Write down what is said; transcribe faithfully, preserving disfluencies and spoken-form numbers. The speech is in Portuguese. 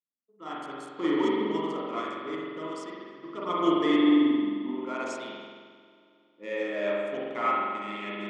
Verdade, isso foi oito anos atrás, desde então eu sempre nunca mais voltei num num lugar assim, eh, focado que nem é